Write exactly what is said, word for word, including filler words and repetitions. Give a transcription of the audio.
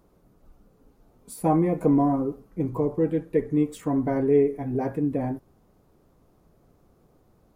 Samia Gamal incorporated techniques from ballet and Latin dance.